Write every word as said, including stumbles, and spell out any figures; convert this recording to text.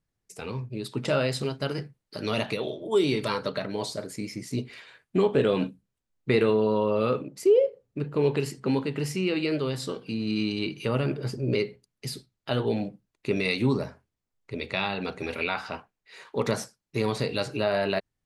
¿no? Yo escuchaba eso una tarde, no era que, uy, van a tocar Mozart, sí, sí, sí, no, pero, pero sí, me- como, crecí- como que crecí oyendo eso y, y ahora me, es algo que me ayuda, que me calma, que me relaja. Otras, digamos, eh, las, la, la